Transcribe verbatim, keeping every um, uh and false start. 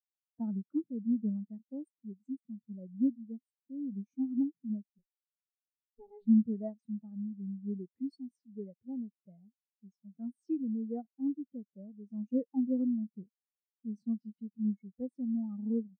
par les compagnies de l'interface qui existent entre la biodiversité et les changements climatiques. Les régions polaires sont parmi les milieux les plus sensibles de la planète Terre et sont ainsi les meilleurs indicateurs des enjeux environnementaux. Les scientifiques ne jouent pas seulement un rôle en